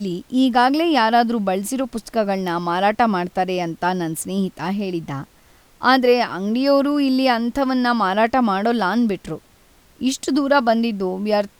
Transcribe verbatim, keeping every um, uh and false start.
ಇಲ್ಲಿ ಈಗಾಗ್ಲೇ ಯಾರಾದ್ರೂ ಬಳ್ಸಿರೋ ಪುಸ್ತಕಗಳ್ನ ಮಾರಾಟ ಮಾಡ್ತಾರೆ ಅಂತ ನನ್ ಸ್ನೇಹಿತ ಹೇಳಿದ್ದ. ಆದ್ರೆ ಅಂಗ್ಡಿಯೋರು ಇಲ್ಲಿ ಅಂಥವನ್ನ ಮಾರಾಟ ಮಾಡೋಲ್ಲ ಅಂದ್ಬಿಟ್ರು. ಇಷ್ಟ್ ದೂರ ಬಂದಿದ್ದು ವ್ಯರ್ಥ.